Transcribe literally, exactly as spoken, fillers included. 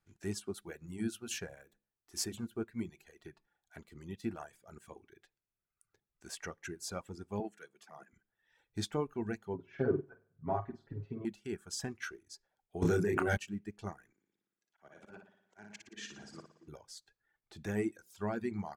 This was where news was shared, decisions were communicated, and community life unfolded. The structure itself has evolved over time. Historical records show that markets continued here for centuries, although they gradually declined. However, that tradition has not been lost. Today, a thriving market